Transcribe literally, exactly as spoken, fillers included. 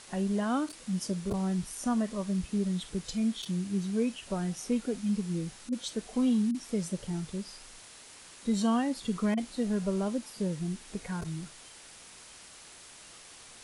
A last and sublime summit of impudence pretension is reached by a secret interview, which the Queen, says the Countess, desires to grant to her beloved servant, the Cardinal.